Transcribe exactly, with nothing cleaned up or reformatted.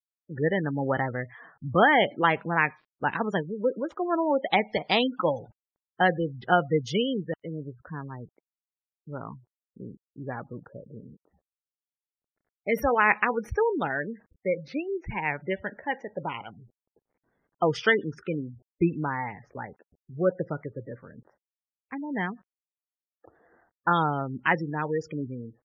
good in them or whatever. But like when I like I was like, what, what's going on with at the ankle of the of the jeans? And it was kind of like, well, you, you got bootcut jeans. And so I, I would soon learn that jeans have different cuts at the bottom. Oh, straight and skinny beat my ass. Like, what the fuck is the difference? I know now. Um, I do not wear skinny jeans.